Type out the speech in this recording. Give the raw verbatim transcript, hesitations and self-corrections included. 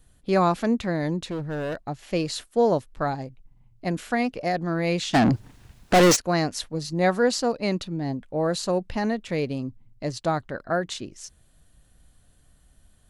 He often turned to her a face full of pride and frank admiration, but his glance was never so intimate or so penetrating as Doctor Archie's.